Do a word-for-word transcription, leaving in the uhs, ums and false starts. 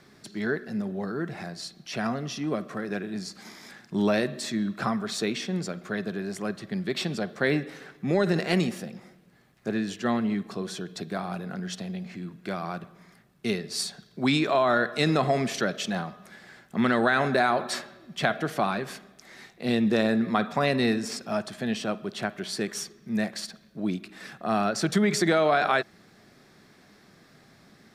Spirit and the Word has challenged you. I pray that it has led to conversations. I pray that it has led to convictions. I pray more than anything that it has drawn you closer to God and understanding who God is. We are in the home stretch now. I'm going to round out chapter five, and then my plan is uh, to finish up with chapter six next week. Uh, so two weeks ago, I... I